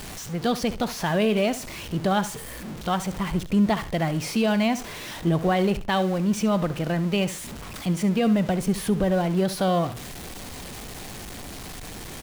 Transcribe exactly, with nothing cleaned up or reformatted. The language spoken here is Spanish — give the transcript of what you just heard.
de todos estos saberes y todas, todas estas distintas tradiciones, lo cual está buenísimo porque realmente es, en ese sentido me parece súper valioso